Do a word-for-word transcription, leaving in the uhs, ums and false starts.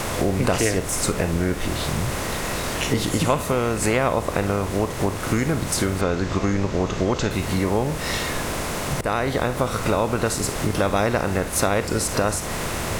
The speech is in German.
um okay. das jetzt zu ermöglichen. Ich, ich hoffe sehr auf eine rot-rot-grüne bzw. grün-rot-rote Regierung, da ich einfach glaube, dass es mittlerweile an der Zeit ist, dass